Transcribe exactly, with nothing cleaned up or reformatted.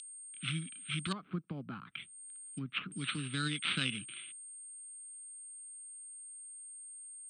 he he brought football back, which which was very exciting.